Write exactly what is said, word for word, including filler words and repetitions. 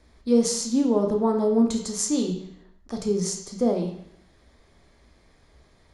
Yes, you are the one I wanted to see. That is, today.